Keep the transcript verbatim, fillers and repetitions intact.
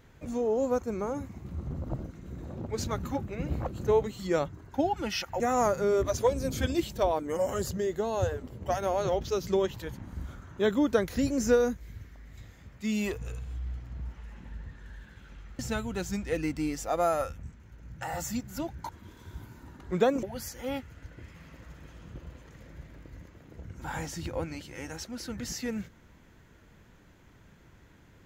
Wo? Warte mal. Muss mal gucken. Ich glaube hier. Komisch. Ja, äh, was wollen Sie denn für ein Licht haben? Ja, ist mir egal. Keine Ahnung, ob es leuchtet. Ja gut, dann kriegen Sie die... Äh, ist ja gut, das sind L E Ds, aber das sieht so... Und dann... Groß, ey. Weiß ich auch nicht, ey. Das muss so ein bisschen...